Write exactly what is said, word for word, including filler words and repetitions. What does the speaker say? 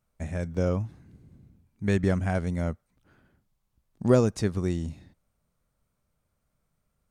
my head, though. Maybe I'm having a relatively